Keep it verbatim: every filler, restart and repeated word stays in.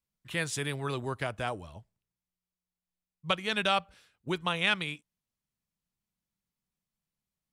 Kansas City didn't really work out that well. But he ended up with Miami